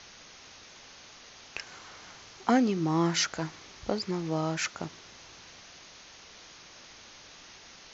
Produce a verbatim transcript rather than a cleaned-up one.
анимашка познавашка